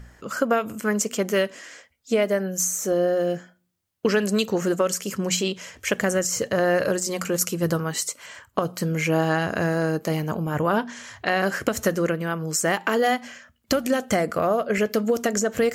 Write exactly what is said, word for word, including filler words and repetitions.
Chyba w momencie, kiedy jeden z urzędników dworskich musi przekazać rodzinie królewskiej wiadomość o tym, że Diana umarła. Chyba wtedy uroniła muzę, ale to dlatego, że to było tak zaprojektowane,